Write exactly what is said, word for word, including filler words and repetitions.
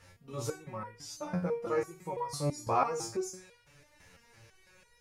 dos animais. Tá? Então traz informações básicas